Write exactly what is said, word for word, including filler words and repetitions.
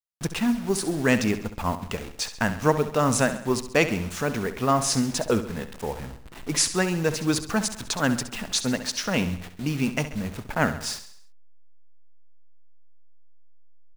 The cab was already at the park gate, and Robert Darzac was begging Frederick Larsen to open it for him, explaining that he was pressed for time to catch the next train, leaving Epinay for Paris.